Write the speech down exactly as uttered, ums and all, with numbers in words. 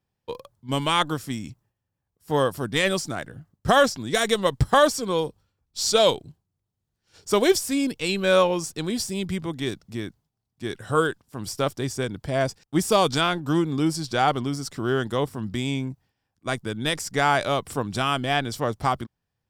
mammography for, for Daniel Snyder. Personally, you got to give him a personal show. So we've seen emails and we've seen people get get get hurt from stuff they said in the past. We saw John Gruden lose his job and lose his career and go from being like the next guy up from John Madden as far as popularity.